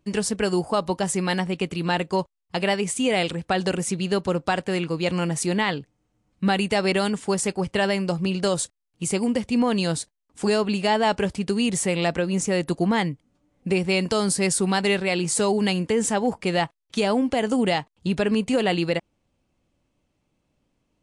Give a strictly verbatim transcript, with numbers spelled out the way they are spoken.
El encuentro se produjo a pocas semanas de que Trimarco agradeciera el respaldo recibido por parte del gobierno nacional. Marita Verón fue secuestrada en dos mil dos y, según testimonios, fue obligada a prostituirse en la provincia de Tucumán. Desde entonces, su madre realizó una intensa búsqueda que aún perdura y permitió la liberación.